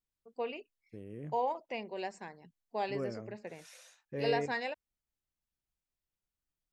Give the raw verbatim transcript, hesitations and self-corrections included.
brócoli Sí. o tengo lasaña. ¿Cuál es de su Bueno, preferencia? La eh, lasaña